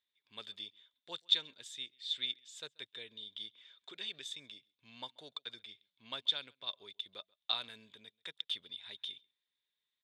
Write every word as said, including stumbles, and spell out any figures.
ꯃꯗꯨꯗꯤ ꯄꯣꯠꯆꯪ ꯑꯁꯤ ꯁ꯭ꯔꯤ ꯁꯇꯀꯔꯅꯤꯒꯤ ꯈꯨꯠꯍꯩꯕꯁꯤꯡꯒꯤ ꯃꯀꯣꯛ ꯑꯗꯨꯒꯤ ꯃꯆꯥꯅꯨꯄꯥ ꯑꯣꯏꯈꯤꯕ ꯑꯥꯅꯟꯗꯅ ꯀꯠꯈꯤꯕꯅꯤ ꯍꯥꯏꯈꯤ꯫